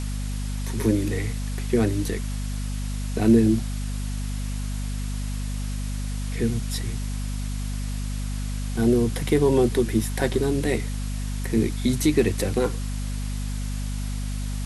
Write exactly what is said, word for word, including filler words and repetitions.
부분이네. 필요한 인재가. 나는 괴롭지. 나는 어떻게 보면 또 비슷하긴 한데 그 이직을 했잖아.